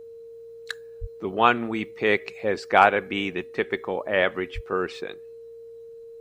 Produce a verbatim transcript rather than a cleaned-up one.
The one we pick has got to be the typical average person.